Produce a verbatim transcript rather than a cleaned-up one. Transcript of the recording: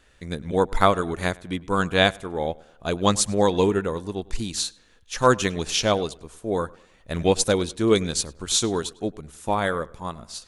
that more powder would have to be burned after all, I once more loaded our little piece, charging with shell as before, and whilst I was doing this, our pursuers opened fire upon us.